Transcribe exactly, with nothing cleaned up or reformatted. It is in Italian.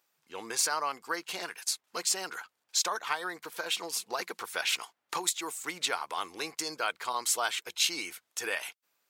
You'll miss out on great candidates like Sandra. Start hiring professionals like a professional. Post your free job on linkedin dot com slash achieve today.